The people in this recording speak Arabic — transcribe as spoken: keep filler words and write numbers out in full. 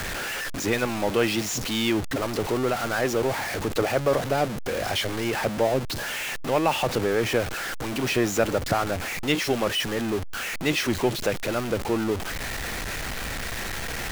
زهقنا من موضوع الجيل سكي والكلام ده كله. لا انا عايز اروح، كنت بحب اروح دهب عشان ايه، احب اقعد نولع حطب يا باشا ونجيبوا شاي الزردة بتاعنا، نشوي مارشميلو، نشوي كفته، الكلام ده كله.